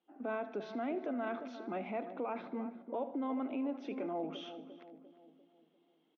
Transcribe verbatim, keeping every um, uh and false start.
Waard te sneintenachts mei herklachten opnommen yn it sikehûs.